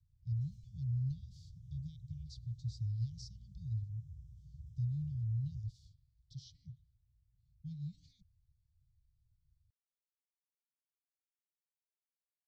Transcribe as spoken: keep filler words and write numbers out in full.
and you know enough of that gospel to say, yes, I'm a believer, then you know enough to share. What you have